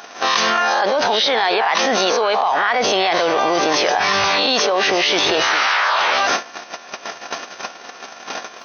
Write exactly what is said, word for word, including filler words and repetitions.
很多同事呢也把自己作为宝妈的经验都融入进去了，地球舒适贴心。